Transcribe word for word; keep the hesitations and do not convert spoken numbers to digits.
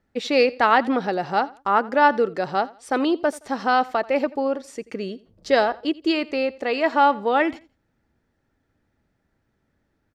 देशे ताजमहलः, आग्रादुर्गः, समीपस्थः फतेहपुर सिक्री च इत्येते त्रयः वर्ल्ड